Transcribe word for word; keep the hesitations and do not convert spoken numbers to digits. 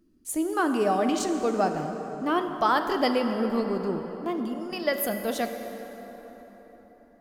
ಸಿನ್ಮಾಗೆ audition ಕೊಡುವಾಗ ನಾನ್ ಪಾತ್ರದಲ್ಲೇ ಮುಳ್ಗ್‌ಹೋಗೋದು ನಂಗ್ ಇನ್ನಿಲ್ಲದ್ ಸಂತೋಷ